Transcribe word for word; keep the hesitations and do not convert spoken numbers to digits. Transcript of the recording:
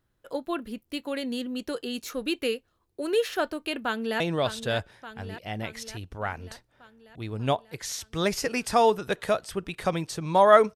ওপর ভিত্তি করে নির্মিত এই ছবিতে উনিশ শতকের Bangla main roster and the N X T brand. We were not explicitly told that the cuts would be coming tomorrow.